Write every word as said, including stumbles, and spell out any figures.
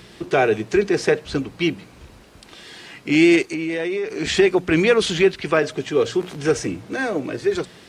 de trinta e sete por cento do P I B, e, e aí chega o primeiro sujeito que vai discutir o assunto e diz assim, não, mas veja...